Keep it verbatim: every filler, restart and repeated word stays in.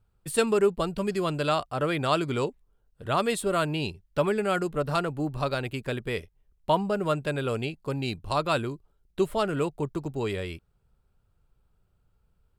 December పంతొమ్మిది వందల అరవై నాలుగులో రామేశ్వరాన్ని తమిళనాడు ప్రధాన భూభాగానికి కలిపే పంబన్ వంతెనలోని కొన్ని భాగాలు తుఫానులో కొట్టుకుపోయాయి.